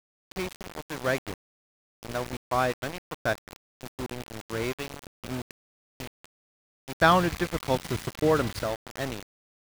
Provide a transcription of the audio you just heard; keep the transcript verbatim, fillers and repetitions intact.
Patients will be regular, and they'll be tried many professions, including engraving, music. He found it difficult to support himself in any